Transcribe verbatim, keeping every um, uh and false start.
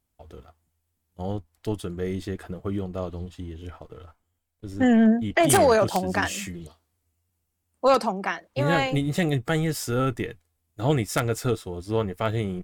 好的啦，然后多准备一些可能会用到的东西也是好的啦。就是以避免不时之需嘛。我有同感，因为你你像你半夜十二点，然后你上个厕所之后，你发现你